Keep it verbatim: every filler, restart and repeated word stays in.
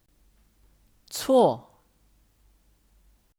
错